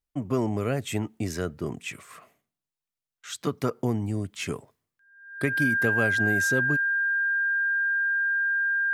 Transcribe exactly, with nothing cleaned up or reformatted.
был мрачен и задумчив. Что-то он не учел. Какие-то важные события